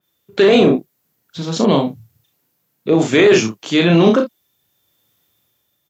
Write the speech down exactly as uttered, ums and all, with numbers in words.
tenho sensação não. Eu vejo que ele nunca